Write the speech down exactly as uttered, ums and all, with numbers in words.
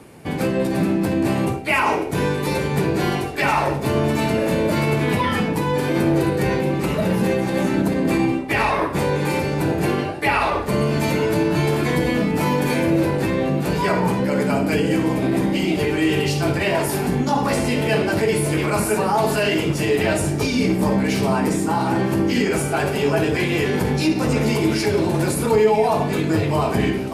Постепенно к риске просыпался интерес. И вот пришла весна, и растопила льды, и потекли в желудок струю огненной воды.